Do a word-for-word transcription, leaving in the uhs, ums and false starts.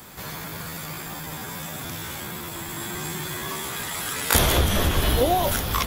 오!